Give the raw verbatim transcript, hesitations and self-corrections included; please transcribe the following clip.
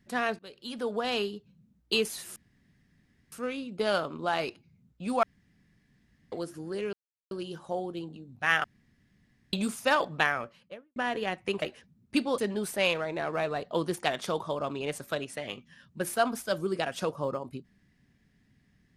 times, but either way, it's freedom. Like, you are was literally holding you bound. You felt bound. Everybody, I think, like, people, it's a new saying right now, right? Like, oh, this got a chokehold on me, and it's a funny saying. But some stuff really got a chokehold on people.